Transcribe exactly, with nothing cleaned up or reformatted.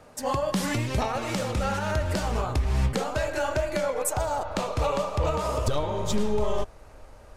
Smoke free, party all night. Come on, come back, come back, girl, what's up? Oh, oh, oh. Don't you want